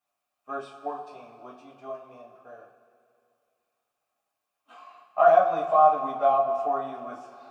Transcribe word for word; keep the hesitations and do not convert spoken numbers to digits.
Verse fourteen, would you join me in prayer? Our Heavenly Father, we bow before you with